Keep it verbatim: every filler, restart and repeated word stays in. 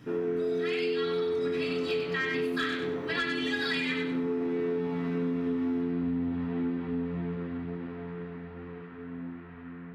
ให้เราคนให้เกียรติการในศาลเวลามีเรื่องอะไรนะ